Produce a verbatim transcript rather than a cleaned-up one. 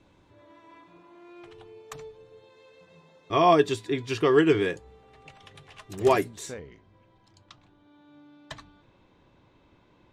Oh, it just it just got rid of it. White.